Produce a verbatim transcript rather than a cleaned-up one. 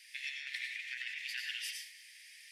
bisa terus